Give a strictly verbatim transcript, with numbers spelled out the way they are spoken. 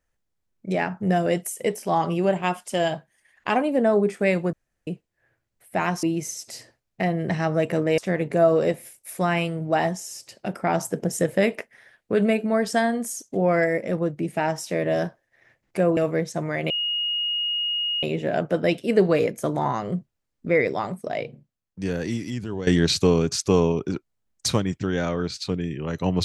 Yeah, no, it's it's long. You would have to, I don't even know which way it would be fast east and have like a later to go if flying west across the Pacific would make more sense, or it would be faster to go over somewhere in Asia. But like either way, it's a long, very long flight. Yeah, e- either way, you're still it's still twenty-three hours, twenty like almost